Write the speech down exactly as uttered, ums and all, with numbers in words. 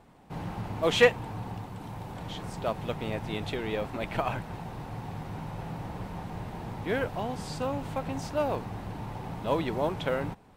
Oh shit! I should stop looking at the interior of my car. You're all so fucking slow. No, you won't turn.